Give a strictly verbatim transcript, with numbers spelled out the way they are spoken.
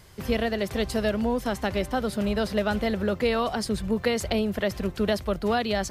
Cierre del estrecho de Hormuz hasta que Estados Unidos levante el bloqueo a sus buques e infraestructuras portuarias.